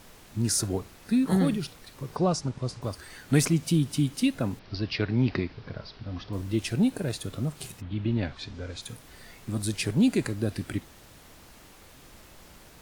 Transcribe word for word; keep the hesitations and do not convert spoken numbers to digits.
не свой. Ты mm-hmm. ходишь, типа, классно, классно, классно. Но если идти, идти, идти, там, за черникой как раз, потому что вот где черника растет, она в каких-то ебенях всегда растет. И вот за черникой, когда ты при